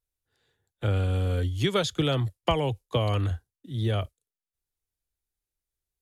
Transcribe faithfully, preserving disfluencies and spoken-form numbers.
öö, Jyväskylän Palokkaan ja